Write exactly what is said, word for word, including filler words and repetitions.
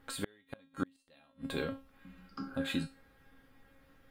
looks very kind of greased down too. Like she's